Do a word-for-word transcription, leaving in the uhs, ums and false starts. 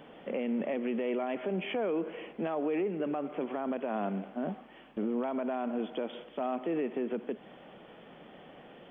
in everyday life and show, now we're in the month of Ramadan. Huh? Ramadan has just started. It is a